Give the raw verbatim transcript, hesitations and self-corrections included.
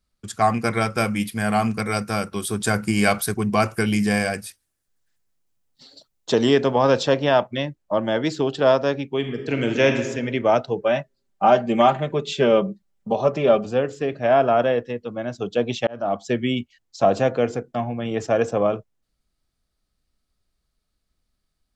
कुछ काम कर रहा था, बीच में आराम कर रहा था, तो सोचा कि आपसे कुछ बात कर ली जाए आज। चलिए, तो बहुत अच्छा किया आपने। और मैं भी सोच रहा था कि कोई मित्र मिल जाए जिससे मेरी बात हो पाए। आज दिमाग में कुछ अ, बहुत ही अब्सर्ड से ख्याल आ रहे थे, तो मैंने सोचा कि शायद आपसे भी साझा कर सकता हूँ मैं ये सारे सवाल।